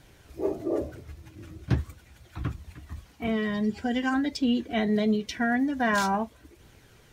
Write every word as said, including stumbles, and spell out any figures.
and put it on the teat, and then you turn the valve